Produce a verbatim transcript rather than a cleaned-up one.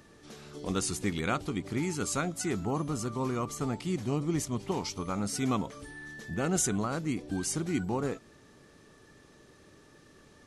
Onda su stigli ratovi, kriza, sankcije, borba za goli opstanak i dobili smo to što danas imamo. Danas se mladi u Srbiji bore